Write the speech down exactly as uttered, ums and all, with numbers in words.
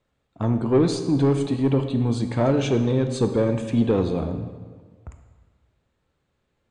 Am größten dürfte jedoch die musikalische Nähe zur Band Feeder sein.